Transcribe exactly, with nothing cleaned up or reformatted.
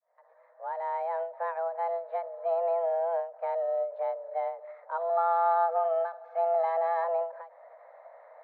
ولا ينفع ذا الجد منك الجد. اللهم اقسم لنا من خشيتك